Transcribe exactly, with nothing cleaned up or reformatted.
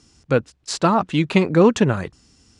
But stop, you can't go tonight.